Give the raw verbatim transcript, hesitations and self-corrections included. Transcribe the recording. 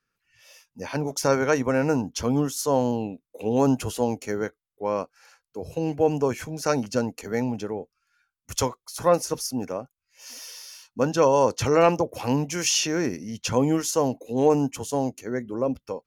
네, 한국 사회가 이번에는 정율성 공원 조성 계획과 또 홍범도 흉상 이전 계획 문제로 무척 소란스럽습니다. 먼저 전라남도 광주시의 이 정율성 공원 조성 계획 논란부터